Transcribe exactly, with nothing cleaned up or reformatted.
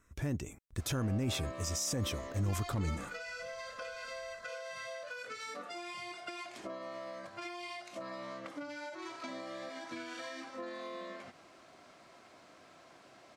Pending, determination is essential in overcoming them.